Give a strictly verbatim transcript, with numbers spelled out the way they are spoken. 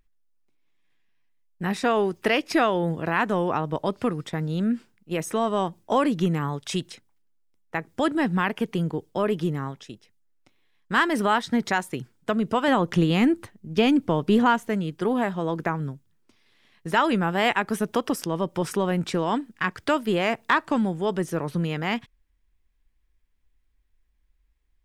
Našou treťou radou alebo odporúčaním je slovo originálčiť. Tak poďme v marketingu originálčiť. Máme zvláštne časy. To mi povedal klient deň po vyhlásení druhého lockdownu. Zaujímavé, ako sa toto slovo poslovenčilo a kto vie, ako mu vôbec rozumieme.